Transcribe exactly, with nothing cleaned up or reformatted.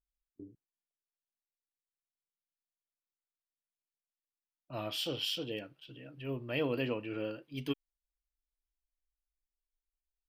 啊，是是这样的，是这样的，就没有那种就是一堆。